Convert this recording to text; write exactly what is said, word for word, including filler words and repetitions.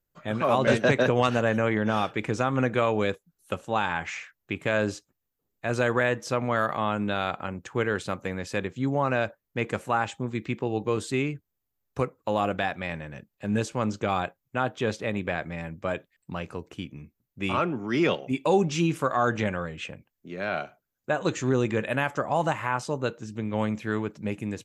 And oh, I'll man. just pick the one that I know you're not, because I'm going to go with The Flash, because as I read somewhere on uh, on Twitter or something, they said, if you want to make a Flash movie people will go see, put a lot of Batman in it. And this one's got not just any Batman, but Michael Keaton. The Unreal. The O G for our generation. Yeah. That looks really good. And after all the hassle that has been going through with making this